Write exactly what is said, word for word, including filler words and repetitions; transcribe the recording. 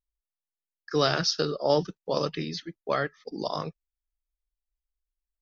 Glass has all the qualities required for long.